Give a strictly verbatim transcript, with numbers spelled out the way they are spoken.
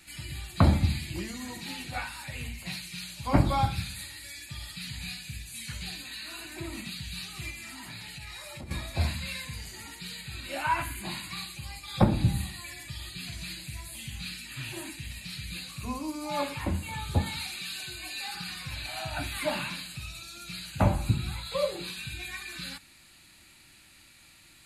You'll be right. Come back. Yes. Ooh. Yes.